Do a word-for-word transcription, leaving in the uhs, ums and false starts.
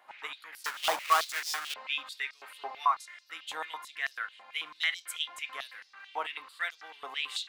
They go for bike rides along the beach, they go for walks, they journal together, they meditate together. What an incredible relationship.